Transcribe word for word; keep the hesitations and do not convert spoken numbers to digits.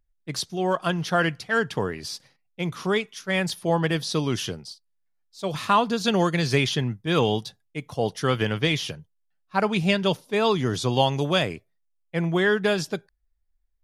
explore uncharted territories, and create transformative solutions. So how does an organization build a culture of innovation? How do we handle failures along the way? And where does the